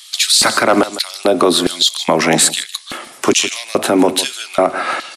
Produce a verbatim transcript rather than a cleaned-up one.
sakramentalnego związku małżeńskiego. Podzielono te motywy na